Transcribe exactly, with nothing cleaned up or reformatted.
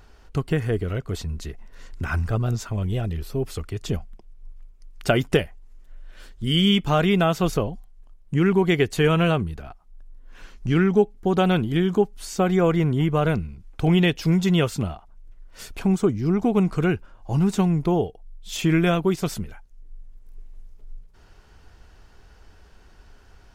어떻게 해결할 것인지 난감한 상황이 아닐 수 없었겠죠. 자, 이때 이 발이 나서서 율곡에게 제안을 합니다. 율곡보다는 일곱 살이 어린 이 발은 동인의 중진이었으나 평소 율곡은 그를 어느 정도 신뢰하고 있었습니다.